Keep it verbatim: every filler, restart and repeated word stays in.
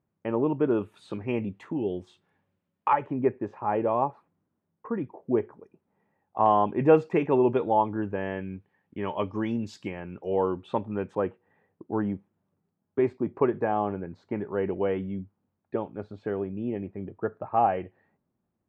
and a little bit of some handy tools, I can get this hide off pretty quickly. Um, it does take a little bit longer than, you know, a green skin or something that's like where you basically put it down and then skin it right away. You don't necessarily need anything to grip the hide.